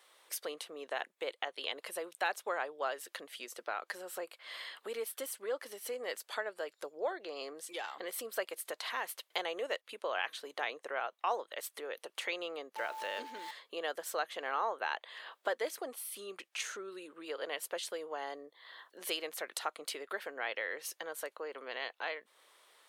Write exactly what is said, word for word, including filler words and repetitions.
explain to me that bit at the end, because I that's where I was confused about, because I was like, wait, is this real? Because it's saying that it's part of like the war games, yeah, and it seems like it's the test. And I knew that people are actually dying throughout all of this, through it, the training and throughout the, mm-hmm. you know, the selection and all of that. But this one seemed truly real, and especially when Xaden started talking to the Griffin Riders, and I was like, wait a minute, I.